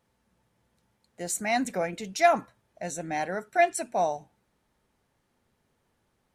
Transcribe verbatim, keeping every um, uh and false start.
This man's going to jump, as a matter of principle.